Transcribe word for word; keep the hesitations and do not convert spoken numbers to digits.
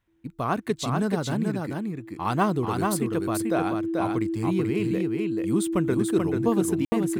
பார்க்க சின்னதா தான் இருக்கு, ஆனா அதோட வெப்சைட்ட பார்த்தா அப்படி தெரியவே இல்ல. யூஸ் பண்றதுக்கு ரொம்ப வசதியா இருக்கு.